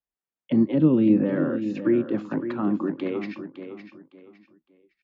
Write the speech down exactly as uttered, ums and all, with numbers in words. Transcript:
In Italy there are three different congregations.